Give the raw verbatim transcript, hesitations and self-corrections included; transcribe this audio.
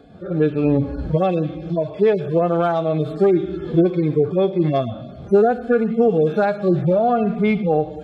There's one of kids run around on the street looking for Pokemon. So that's pretty cool. It's actually drawing people